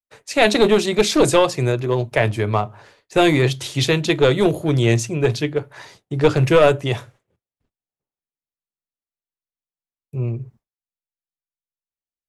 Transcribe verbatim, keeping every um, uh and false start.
现在这个就是一个社交型的这种感觉嘛，相当于也是提升这个用户粘性的这个一个很重要的点。嗯。